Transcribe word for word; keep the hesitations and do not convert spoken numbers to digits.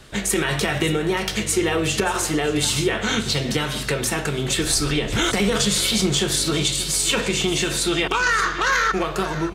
C'est ma cave démoniaque, c'est là où je dors, c'est là où je vis. J'aime bien vivre comme ça, comme une chauve-souris. D'ailleurs, je suis une chauve-souris, je suis sûr que je suis une chauve-souris. Ou un corbeau.